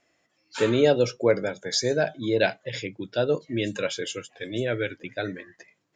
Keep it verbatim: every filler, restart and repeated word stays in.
Tenía dos cuerdas de seda y era ejecutado mientras se sostenía verticalmente.